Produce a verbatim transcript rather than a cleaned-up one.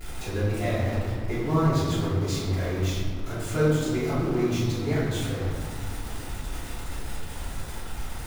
To the air, it rises when disengaged and flows to the upper regions of the atmosphere.